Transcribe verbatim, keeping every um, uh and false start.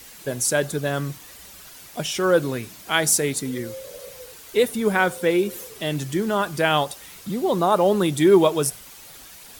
then said to them, "Assuredly, I say to you, if you have faith and do not doubt, you will not only do what was